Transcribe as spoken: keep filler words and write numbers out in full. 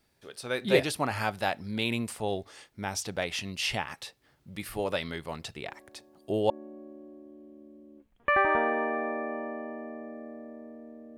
to it. So they, yeah. they just want to have that meaningful masturbation chat before they move on to the act. Or